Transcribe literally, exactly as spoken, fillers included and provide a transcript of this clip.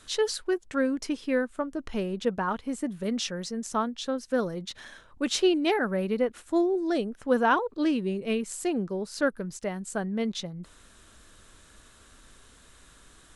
just withdrew to hear from the page about his adventures in Sancho's village, which he narrated at full length without leaving a single circumstance unmentioned.